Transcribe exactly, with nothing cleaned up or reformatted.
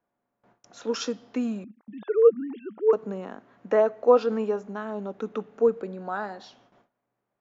Слушай, ты, безродные животные. Да я кожаный я знаю, но ты тупой, понимаешь?